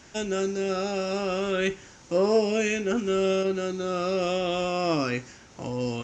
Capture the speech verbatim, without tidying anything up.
nanai, oi nananai, oi